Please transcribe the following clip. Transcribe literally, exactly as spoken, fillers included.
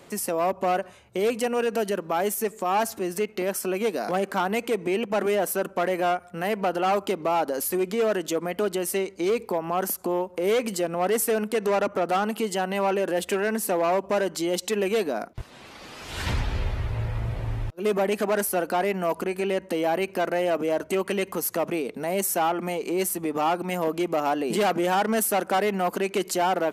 सेवाओं पर एक जनवरी दो हजार बाईस से पाँच फीसदी टैक्स लगेगा। वहीं खाने के बिल पर भी असर पड़ेगा। नए बदलाव के बाद स्विगी और जोमेटो जैसे ई कॉमर्स को एक जनवरी से उनके द्वारा प्रदान की जाने वाले रेस्टोरेंट सेवाओं पर जीएसटी लगेगा। अगली बड़ी खबर, सरकारी नौकरी के लिए तैयारी कर रहे अभ्यर्थियों के लिए खुशखबरी। नए साल में इस विभाग में होगी बहाली। जी हां, बिहार में सरकारी नौकरी के चार